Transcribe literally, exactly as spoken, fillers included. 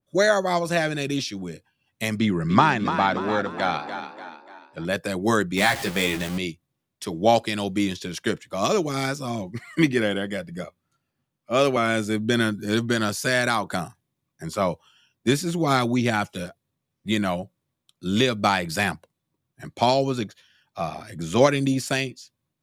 wherever I was having that issue with, and be reminded be by the word of God, God, God, God, to let that word be activated in me to walk in obedience to the scripture. Because otherwise, oh, let me get out of there. I got to go. Otherwise, it's been a it's been a sad outcome. And so this is why we have to, you know, live by example. And Paul was ex- uh, exhorting these saints